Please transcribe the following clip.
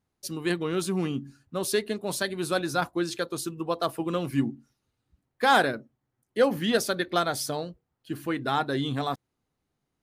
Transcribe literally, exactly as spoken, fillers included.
vergonhoso e ruim. Não sei quem consegue visualizar coisas que a torcida do Botafogo não viu. Cara, eu vi essa declaração que foi dada aí em relação